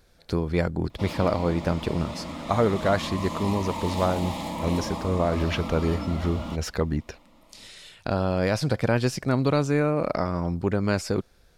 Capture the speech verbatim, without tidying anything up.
tu Viagut. Michal, ahoj, vítám tě u nás. Ahoj Lukáši, děkuji moc za pozvání. Velmi si toho vážím, že tady můžu dneska být. Já jsem taky rád, že jsi k nám dorazil a budeme se